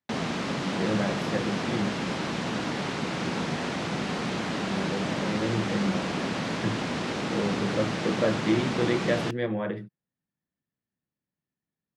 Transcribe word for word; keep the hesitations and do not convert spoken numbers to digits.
Verdade, setenta e um. Ainda não tem não. Eu eu tra eu tratei e conectei essas memórias.